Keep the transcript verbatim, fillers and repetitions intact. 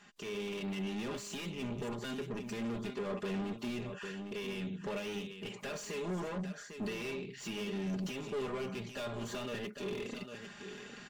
que en el idioma sí es importante porque es lo que te va a permitir eh, por ahí estar seguro de si el tiempo verbal que estás usando es el que